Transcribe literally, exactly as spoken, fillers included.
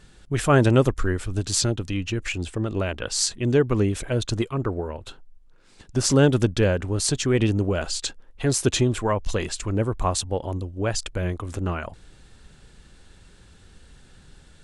We find another proof of the descent of the Egyptians from Atlantis in their belief as to the underworld. This land of the dead was situated in the west, hence the tombs were all placed whenever possible on the west bank of the Nile.